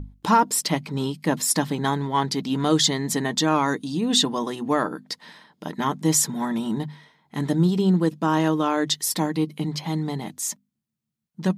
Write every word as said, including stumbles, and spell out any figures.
Pop's technique of stuffing unwanted emotions in a jar usually worked, but not this morning, and the meeting with BioLarge started in ten minutes. The